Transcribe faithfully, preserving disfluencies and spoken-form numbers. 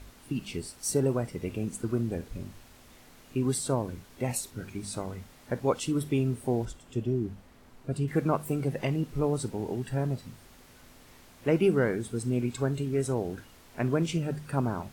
features silhouetted against the window-pane. He was sorry, desperately sorry, at what she was being forced to do, but he could not think of any plausible alternative. Lady Rose was nearly twenty years old, and when she had come out,